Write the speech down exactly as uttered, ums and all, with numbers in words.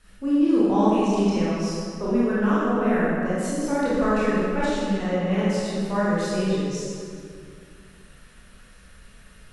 We knew all these details, but we were not aware that since our departure the question had advanced to farther stages.